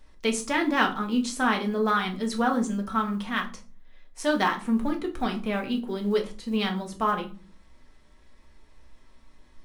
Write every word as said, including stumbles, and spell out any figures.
They stand out on each side in the lion as well as in the common cat, so that from point to point they are equal in width to the animal's body.